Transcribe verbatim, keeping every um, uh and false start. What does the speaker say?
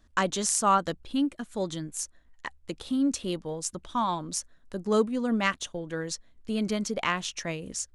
I just saw the pink effulgence, the cane tables, the palms, the globular match holders, the indented ashtrays.